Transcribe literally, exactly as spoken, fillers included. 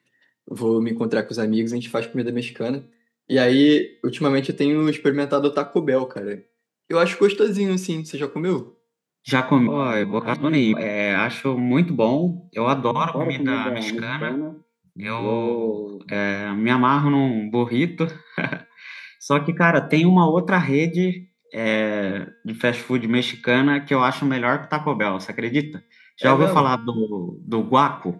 vou me encontrar com os amigos, a gente faz comida mexicana. E aí, ultimamente eu tenho experimentado o Taco Bell, cara. Eu acho gostosinho, assim. Você já comeu? Já comi, ó, eu vou comer. É, acho muito bom. Eu adoro comida mexicana. Eu é, me amarro num burrito. Só que, cara, tem uma outra rede é, de fast food mexicana que eu acho melhor que o Taco Bell, você acredita? Já É ouviu mesmo? falar do, do Guaco?